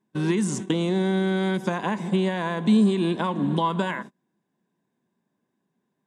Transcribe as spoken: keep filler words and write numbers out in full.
رزق فأحيا به الأرض بعد